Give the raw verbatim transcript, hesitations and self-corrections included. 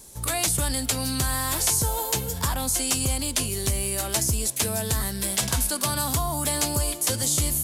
Grace running through my soul. I don't see any delay. All I see is pure alignment. I'm still gonna hold and wait till the shift